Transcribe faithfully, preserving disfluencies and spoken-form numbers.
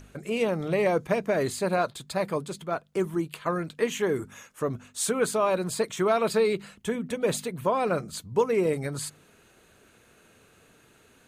And Ian Leo Pepe set out to tackle just about every current issue, from suicide and sexuality to domestic violence, bullying and